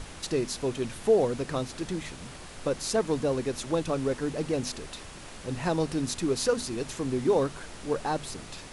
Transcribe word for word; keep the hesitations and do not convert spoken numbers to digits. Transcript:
States voted for the Constitution, but several delegates went on record against it, and Hamilton's two associates from New York were absent.